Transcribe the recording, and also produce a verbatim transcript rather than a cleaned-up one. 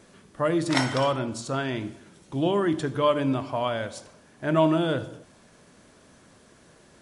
praising God and saying, "Glory to God in the highest, and on earth